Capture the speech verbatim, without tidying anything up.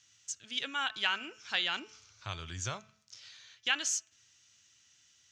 Wie immer Jan. Hi Jan. Hallo Lisa. Jan ist